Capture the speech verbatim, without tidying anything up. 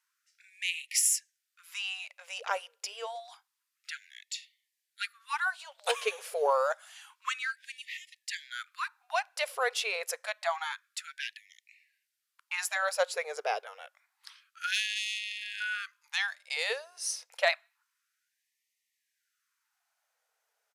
makes the the ideal donut? Like, what are you looking for when you're when you have a donut? What what differentiates a good donut to a bad donut? Is there a such thing as a bad donut? Uh, there is. Okay.